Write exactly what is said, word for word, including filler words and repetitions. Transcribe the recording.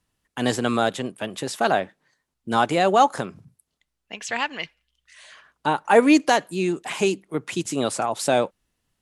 and as an Emergent Ventures Fellow. Nadia, welcome. Thanks for having me. Uh, I read that you hate repeating yourself, so